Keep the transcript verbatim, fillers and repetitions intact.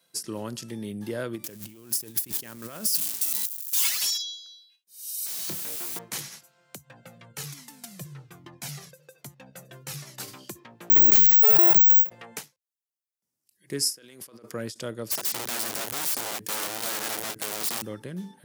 is launched in India with a dual selfie cameras. It is selling for the price tag of sixteen thousand dollars.